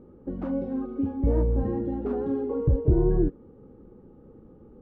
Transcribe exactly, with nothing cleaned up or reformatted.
Terapinya pada kamu.